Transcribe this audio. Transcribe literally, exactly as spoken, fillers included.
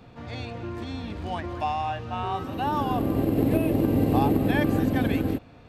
eighteen point five miles an hour. Good. Up next is going to be